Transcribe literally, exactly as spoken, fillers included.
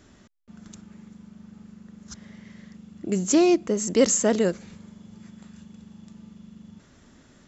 где это сбер салют